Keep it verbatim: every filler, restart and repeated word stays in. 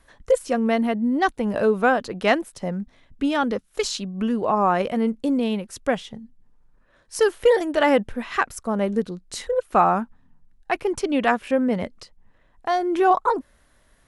This young man had nothing overt against him, beyond a fishy blue eye and an inane expression. So, feeling that I had perhaps gone a little too far, I continued after a minute, "And your uncle